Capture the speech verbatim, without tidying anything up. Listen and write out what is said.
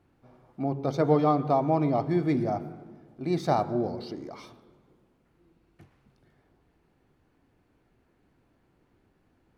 mutta se voi antaa monia hyviä lisävuosia.